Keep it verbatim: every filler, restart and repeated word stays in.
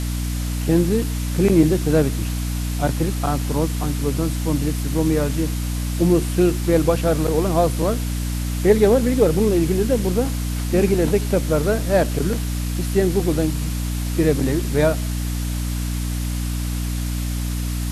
Kendi kliniğinde tedavi etmiştir. Artrit, artroz, ankilozan, spondilit, fibromiyalji, omuz, sırt, bel, baş ağrıları olan hastalar belge var, bilgi var. Bununla ilgili de burada dergilerde, kitaplarda her türlü isteyen Google'dan girebilir veya